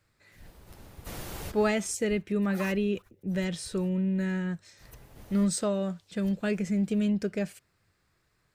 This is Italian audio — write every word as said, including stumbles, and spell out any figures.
Può essere più magari verso un, eh, non so, c'è un qualche sentimento che